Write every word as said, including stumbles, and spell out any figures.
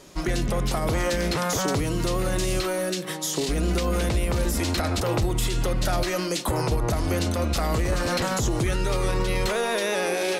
Viento está bien, subiendo de nivel, subiendo de nivel. Si tanto Gucci todo está bien, mi combo también todo está bien, subiendo de nivel.